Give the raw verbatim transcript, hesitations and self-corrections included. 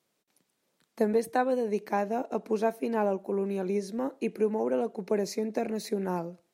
També estava dedicada a posar final al colonialisme i promoure la cooperació internacional.